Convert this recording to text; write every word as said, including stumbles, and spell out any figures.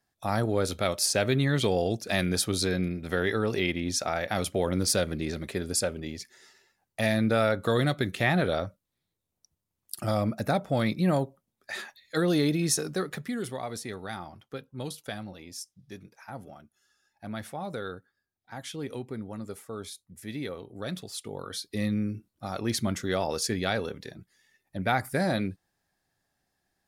I was about seven years old, and this was in the very early eighties. I, I was born in the seventies. I'm a kid of the seventies. And uh, growing up in Canada, um, at that point, you know, early eighties, there, computers were obviously around, but most families didn't have one. And my father actually opened one of the first video rental stores in uh, at least Montreal, the city I lived in. And back then,